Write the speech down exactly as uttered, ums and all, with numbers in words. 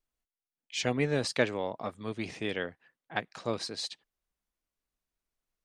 Show me the schedule of movie theatre at closest